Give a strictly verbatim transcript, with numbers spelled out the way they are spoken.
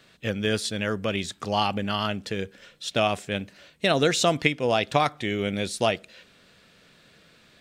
and this, and everybody's globbing on to stuff. And, you know, there's some people I talk to, and it's like,